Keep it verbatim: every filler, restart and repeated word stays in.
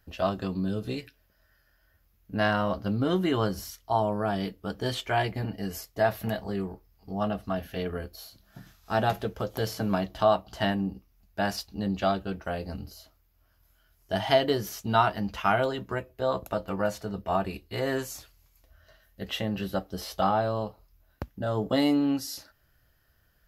Ninjago movie. Now, the movie was alright, but this dragon is definitely one of my favorites. I'd have to put this in my top ten best Ninjago dragons. The head is not entirely brick built, but the rest of the body is. It changes up the style. No wings.